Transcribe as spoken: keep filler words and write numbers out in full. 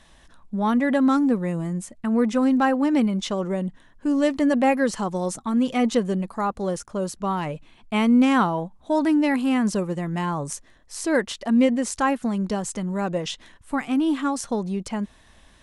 wandered among the ruins, and were joined by women and children who lived in the beggars' hovels on the edge of the necropolis close by, and now, holding their hands over their mouths, searched amid the stifling dust and rubbish for any household utensil.